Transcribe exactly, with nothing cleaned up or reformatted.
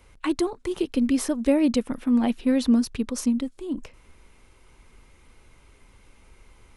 I don't think it can be so very different from life here as most people seem to think.